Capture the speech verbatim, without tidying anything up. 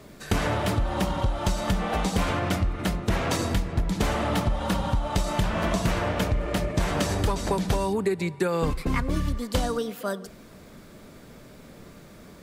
Who did the dog? I maybe the girl way for.